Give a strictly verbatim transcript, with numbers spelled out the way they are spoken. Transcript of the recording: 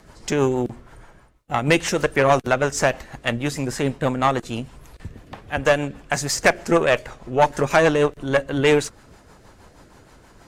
to uh, make sure that we're all level set and using the same terminology. And then as we step through it, walk through higher la la layers